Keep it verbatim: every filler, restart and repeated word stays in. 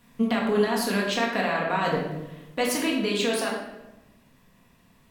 टापूना सुरक्षा करार बाद પેસિફિક દેશો સાથે